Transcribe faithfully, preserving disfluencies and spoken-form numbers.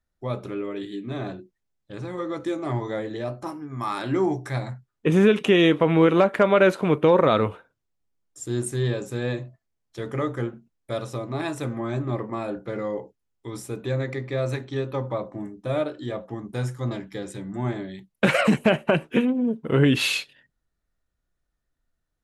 Cuatro el original. Ese juego tiene una jugabilidad tan maluca. Ese es el que para mover la cámara es como todo raro. Sí, sí, ese. Yo creo que el personaje se mueve normal, pero usted tiene que quedarse quieto para apuntar y apuntes con el que se mueve. Uy.